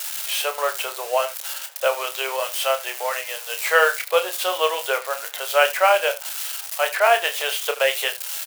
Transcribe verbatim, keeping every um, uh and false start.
similar to the one that we'll do on Sunday morning in the church, but it's a little different because I try to, I try to just to make it